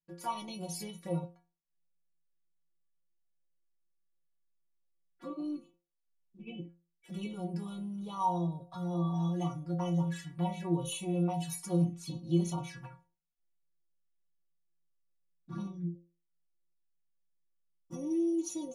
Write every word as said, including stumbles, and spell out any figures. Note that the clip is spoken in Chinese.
在那个 Sheffield。嗯，离离伦敦要呃两个半小时，但是我去曼彻斯特很近，一个小时吧。嗯嗯，现